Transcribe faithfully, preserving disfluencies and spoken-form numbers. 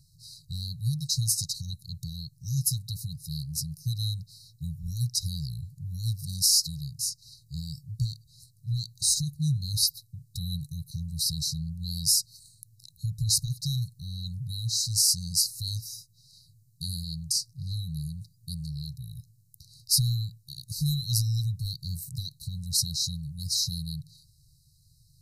And we had the chance to talk about lots of different things, including, you know, why Tyler, why these students. Uh, but what struck me most during our conversation was her perspective on where she sees faith and learning in the library. So uh, here is a little bit of that conversation with Shannon.